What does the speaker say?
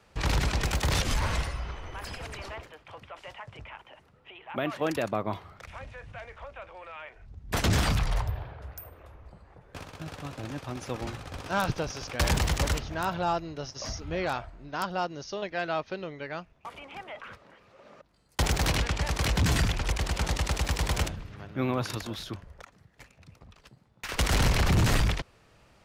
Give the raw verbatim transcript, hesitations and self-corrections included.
Markieren den Rest des Trupps auf der Taktikkarte. Mein Freund, der Bagger. Feind setzt eine Konterdrohne ein. Das war deine Panzerung. Ach, das ist geil. Und nicht nachladen, das ist mega. Nachladen ist so eine geile Erfindung, Digga. Auf den Himmel achten. Junge, was versuchst du?